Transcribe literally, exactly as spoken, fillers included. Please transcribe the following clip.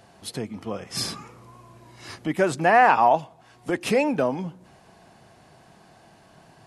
was taking place. Because now the kingdom